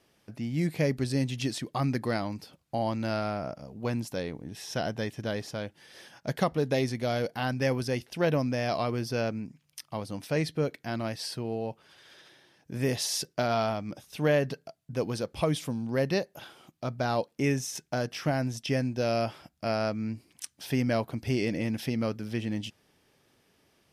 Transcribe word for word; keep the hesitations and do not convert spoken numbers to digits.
the U K Brazilian Jiu-Jitsu Underground on uh, Wednesday, it was Saturday today, so a couple of days ago, and there was a thread on there. I was um, I was on Facebook and I saw this um, thread that was a post from Reddit about is a transgender um, female competing in female division in